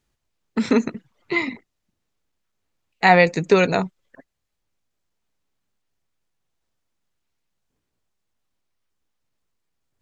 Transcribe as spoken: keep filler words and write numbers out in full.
A ver, tu turno.